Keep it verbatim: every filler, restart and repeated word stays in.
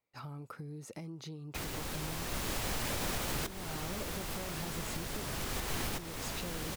Tom Cruise and Jean Tripleton. Well, the film has a sequel. The Exchange.